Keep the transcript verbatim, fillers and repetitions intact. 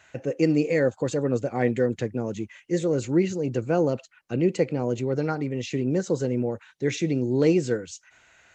at the in the air, of course, everyone knows the Iron Dome technology. Israel has recently developed a new technology where they're not even shooting missiles anymore. They're shooting lasers.